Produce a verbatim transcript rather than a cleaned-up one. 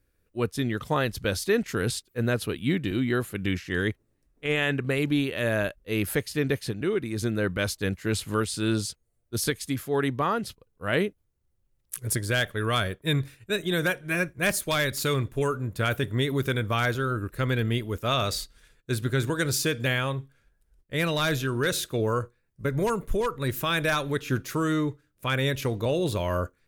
what's in your client's best interest, and that's what you do. You're a fiduciary, and maybe a, a fixed index annuity is in their best interest versus the sixty forty bond split, right? That's exactly right. And that, you know, that, that that's why it's so important to, I think, meet with an advisor or come in and meet with us, is because we're going to sit down, analyze your risk score, but more importantly, find out what your true financial goals are.